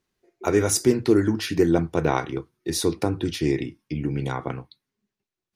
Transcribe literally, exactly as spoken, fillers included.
Aveva spento le luci del lampadario e soltanto i ceri illuminavano.